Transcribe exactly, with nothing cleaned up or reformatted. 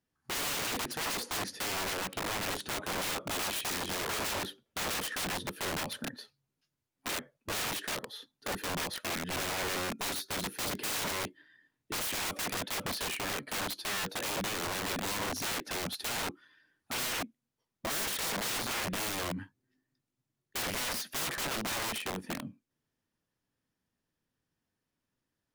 It's one of those things too, like you were just talking about the issues, you know, always, always struggles to fill ball screens. Right? Always struggles to fill ball screens. You know, and there's, there's a physicality issue, I think, a toughness issue when it comes to, to A D, or maybe even Z at times too. I mean, last year was our game. It has Phil had no issue with him.